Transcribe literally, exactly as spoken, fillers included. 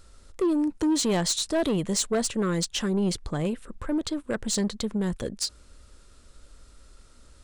The enthusiasts study this westernized Chinese play for primitive representative methods.